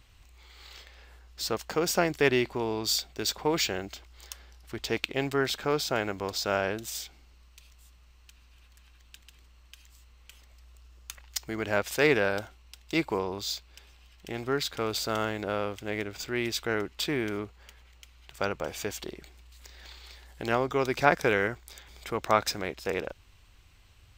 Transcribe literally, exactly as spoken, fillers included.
So if cosine theta equals this quotient, if we take inverse cosine on both sides, we would have theta equals inverse cosine of negative three square root two divided by fifty. And now we'll go to the calculator to approximate theta.